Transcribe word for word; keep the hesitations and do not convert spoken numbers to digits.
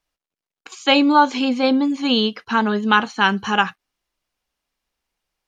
Theimlodd hi ddim yn ddig pan oedd Martha'n para.